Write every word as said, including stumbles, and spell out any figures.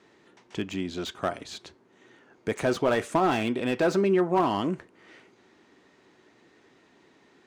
to Jesus Christ. Because what I find, and it doesn't mean you're wrong,